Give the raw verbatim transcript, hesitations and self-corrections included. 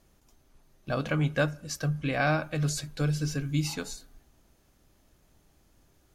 La otra mitad está empleada en los sectores de servicios.